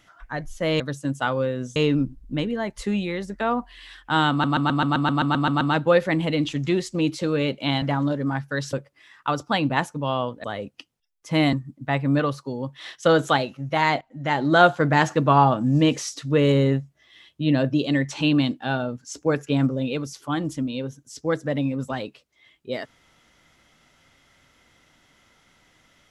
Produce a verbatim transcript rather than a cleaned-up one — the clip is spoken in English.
I'd say ever since I was a, maybe like two years ago, um, my, my, my, my, my, my, my, my boyfriend had introduced me to it and downloaded my first book. I was playing basketball like ten back in middle school. So it's like that, that love for basketball mixed with, you know, the entertainment of sports gambling. It was fun to me. It was sports betting. It was like, yeah.